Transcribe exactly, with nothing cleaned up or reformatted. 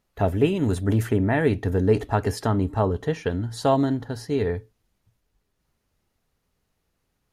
Tavleen was briefly married to the late Pakistani politician Salman Taseer.